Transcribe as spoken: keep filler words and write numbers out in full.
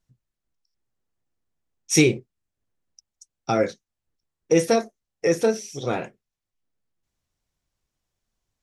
Sí, a ver, esta, esta es rara.